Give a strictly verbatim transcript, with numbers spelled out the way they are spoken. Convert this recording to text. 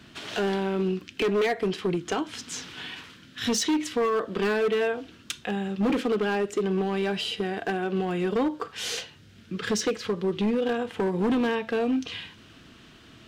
Um, kenmerkend voor die taft. Geschikt voor bruiden. Uh, moeder van de bruid in een mooi jasje, uh, een mooie rok. Geschikt voor borduren, voor hoeden maken.